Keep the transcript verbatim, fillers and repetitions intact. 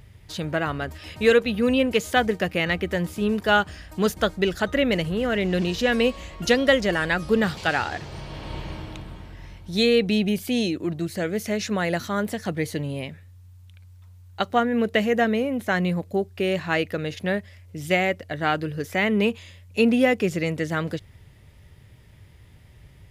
बरामद। यूरोपीय यूनियन के सदर का कहना कि तंजीम का मुस्तकबिल खतरे में नहीं और इंडोनेशिया में जंगल जलाना गुनाह करार। ये बीबीसी उर्दू सर्विस है। शुमाइला खान से खबरें सुनिए। अक़वाम मुत्तहिदा में इंसानी हुकूक़ के हाई कमिश्नर ज़ैद राद अल हुसैन ने इंडिया के ज़ेर इंतज़ाम